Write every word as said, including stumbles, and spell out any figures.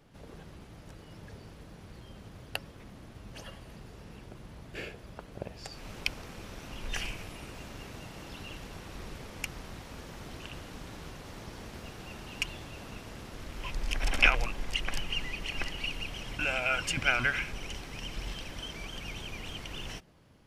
Two pounder.